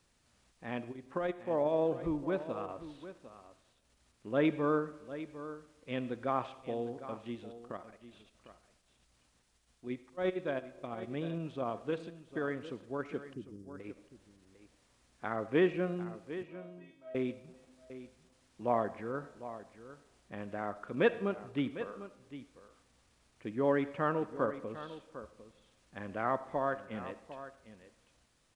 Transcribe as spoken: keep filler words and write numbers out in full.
And we pray for all who with us labor in the gospel of Jesus Christ. We pray that by means of this experience of worship today, our vision be made larger, and our commitment deeper to your eternal purpose and our part in it.